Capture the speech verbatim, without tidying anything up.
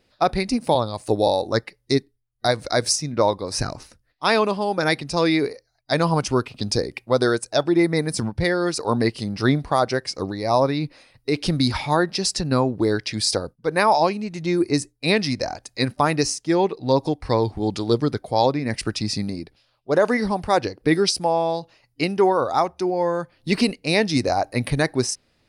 A painting falling off the wall, like it, I've I've seen it all go south. I own a home, and I can tell you, I know how much work it can take. Whether it's everyday maintenance and repairs or making dream projects a reality, it can be hard just to know where to start. But now all you need to do is Angie that and find a skilled local pro who will deliver the quality and expertise you need. Whatever your home project, big or small, indoor or outdoor, you can Angie that and connect with